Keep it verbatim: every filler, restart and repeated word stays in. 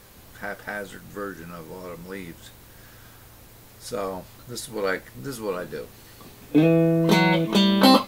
haphazard version of Autumn Leaves. So this is what I this is what I do.